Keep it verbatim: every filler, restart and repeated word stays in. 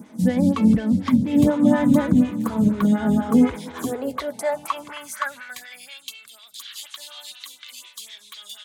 Pendo, ndiyo maana niko nawe, kwani tutatimizana.